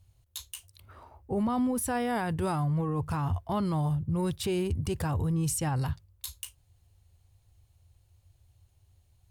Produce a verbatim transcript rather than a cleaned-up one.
Umar Musa Yar'Adua nwụrụ ka ọ nọ n'oche dịka onye isi ala.